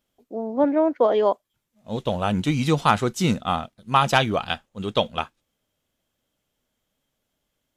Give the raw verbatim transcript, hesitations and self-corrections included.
五分钟左右。我懂了，你就一句话说近啊，妈家远，我就懂了。